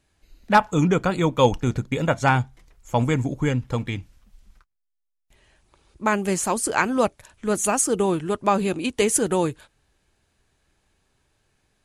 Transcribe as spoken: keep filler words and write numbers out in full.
đáp ứng được các yêu cầu từ thực tiễn đặt ra. Phóng viên Vũ Khuyên thông tin. Bàn về sáu dự án luật, luật giá sửa đổi, luật bảo hiểm y tế sửa đổi,